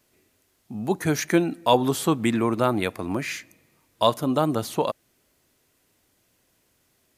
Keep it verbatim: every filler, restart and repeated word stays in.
Bu köşkün avlusu billurdan yapılmış, altından da su